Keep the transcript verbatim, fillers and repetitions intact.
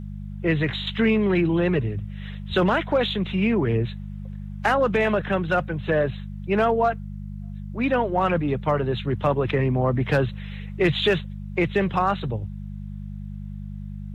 is extremely limited. So my question to you is, Alabama comes up and says, you know what? We don't want to be a part of this republic anymore because it's just, it's impossible.